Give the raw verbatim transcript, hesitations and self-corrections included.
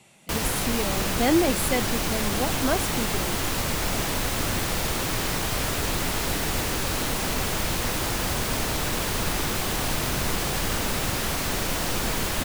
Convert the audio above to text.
and seal. Then they said to him, "What must we do?"